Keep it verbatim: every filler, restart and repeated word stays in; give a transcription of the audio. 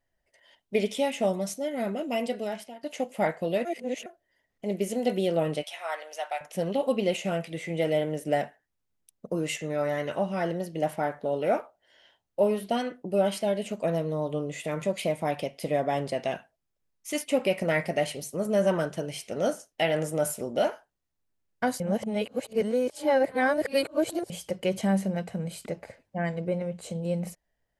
bir iki yaş olmasına rağmen bence bu yaşlarda çok fark oluyor. Hani, bizim de bir yıl önceki hâlimize baktığımda o bile şu anki düşüncelerimizle uyuşmuyor, yani, o hâlimiz bile farklı oluyor. O yüzden bu yaşlarda çok önemli olduğunu düşünüyorum. Çok şey fark ettiriyor bence de. Siz çok yakın arkadaş mısınız? Ne zaman tanıştınız? Aranız nasıldı? Aslında işte geçen sene tanıştık. Yani benim için yeni